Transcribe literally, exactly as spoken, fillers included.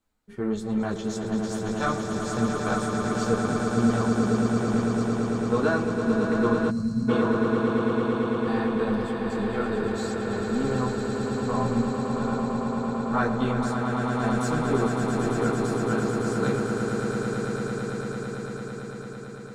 If your reasoning matches an instant account, send the password to the email. Until then, go to the mail. And then as you can see here, there's an email from uh, Riot Games. And simply what you do here is press this link.